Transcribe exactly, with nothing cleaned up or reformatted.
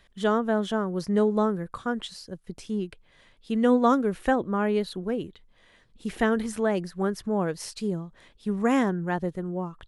Jean Valjean was no longer conscious of fatigue. He no longer felt Marius' weight. He found his legs once more of steel. He ran rather than walked.